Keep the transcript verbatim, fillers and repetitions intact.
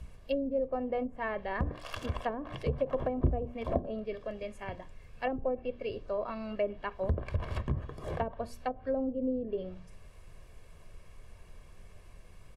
Angel Condensada, isa. So, i-check ko pa yung price nitong Angel Condensada. Parang forty-three ito ang benta ko. Tapos, tatlong giniling.